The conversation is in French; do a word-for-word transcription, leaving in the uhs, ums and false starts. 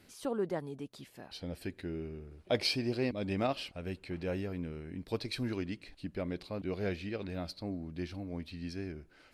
sur le dernier des kiffeurs. Ça n'a fait que accélérer ma démarche avec derrière une, une protection juridique qui permettra de réagir dès l'instant où des gens vont utiliser